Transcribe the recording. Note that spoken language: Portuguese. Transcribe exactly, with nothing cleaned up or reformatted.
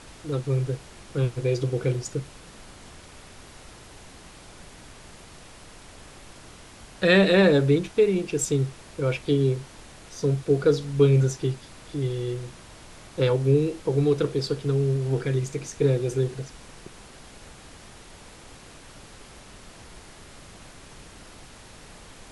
da banda, ao invés do vocalista. É, é, é bem diferente, assim. Eu acho que são poucas bandas que, que é algum, alguma outra pessoa que não o vocalista que escreve as letras.